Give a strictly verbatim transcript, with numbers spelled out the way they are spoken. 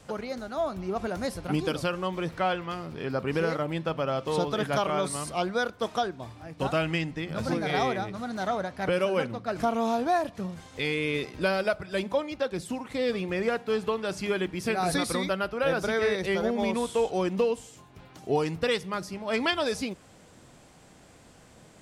corriendo, no, ni bajo la mesa, tranquilo. Mi tercer nombre es calma, eh, la primera ¿Sí? herramienta para todos Nosotros es la Carlos calma. Alberto Calma. Totalmente. No me narradora, no me narradora, Carlos Pero Alberto bueno, Calma. Carlos Alberto. Eh, la, la, la incógnita que surge de inmediato es dónde ha sido el epicentro. Es sí, una sí. pregunta natural, en así que estaremos... en un minuto o en dos, o en tres máximo, en menos de cinco.